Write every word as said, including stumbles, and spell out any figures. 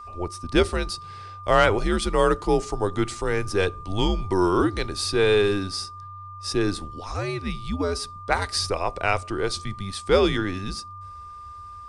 What's the difference? All right, well, here's an article from our good friends at Bloomberg, and it says, says why the U S backstop after S V B's failure is